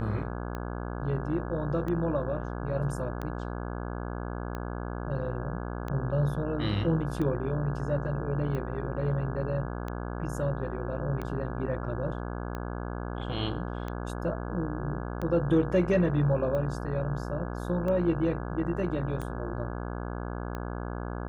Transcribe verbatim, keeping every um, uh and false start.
yedi. onda bir mola var. Yarım saatlik. Ee, ondan sonra on iki oluyor. on iki zaten öğle yemeği. Öğle yemeğinde de bir saat veriyorlar. on ikiden bire kadar. Hı. İşte o da dörtte gene bir mola var. İşte yarım saat. Sonra yediye, yedide geliyorsun oradan.